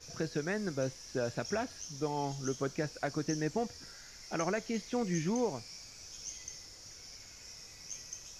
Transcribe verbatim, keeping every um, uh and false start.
après semaine, bah, ça a sa place dans le podcast À côté de mes pompes. Alors la question du jour,